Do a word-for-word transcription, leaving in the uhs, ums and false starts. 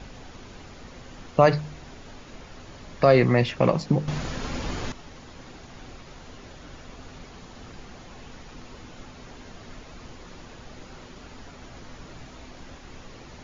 طيب طيب ماشي خلاص م...